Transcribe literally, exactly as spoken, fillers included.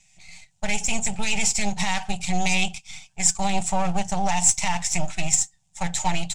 But I think the greatest impact we can make is going forward with the last tax increase for twenty